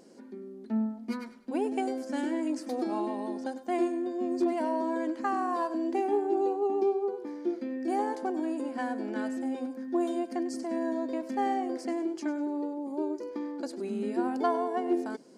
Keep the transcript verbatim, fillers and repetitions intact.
We give thanks for all the things we are and have and do. Yet when we have nothing, we can still give thanks in truth, 'cause we are life.